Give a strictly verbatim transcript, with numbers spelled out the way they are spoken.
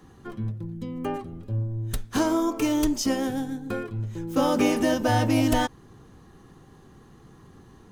How can you forgive the Babylon?